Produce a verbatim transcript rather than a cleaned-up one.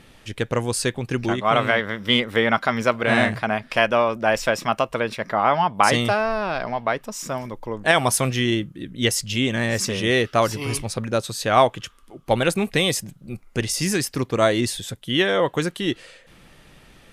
De que é pra você contribuir que agora com... Agora veio, veio na camisa branca, é. né? Que é do, da S O S Mata Atlântica, que é uma baita, é uma baita ação do clube. É, uma ação de I S D, né? E S G e tal, Sim. de responsabilidade social, que tipo, o Palmeiras não tem esse... Precisa estruturar isso. Isso aqui é uma coisa que...